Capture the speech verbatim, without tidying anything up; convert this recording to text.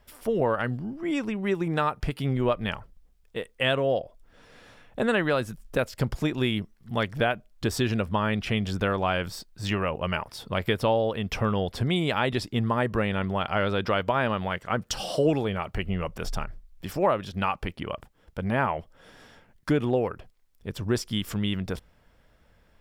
Four, I'm really, really not picking you up now at all. And then I realized that that's completely, like, that decision of mine changes their lives zero amounts. Like, it's all internal to me. I just, in my brain, I'm like, as I drive by them, I'm like, I'm totally not picking you up this time. Before, I would just not pick you up. But now, good Lord, it's risky for me even to